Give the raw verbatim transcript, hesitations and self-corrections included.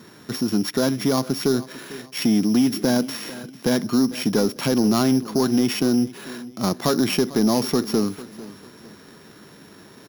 and Strategy Officer. She leads that that group. She does Title nine coordination, uh, partnership in all sorts of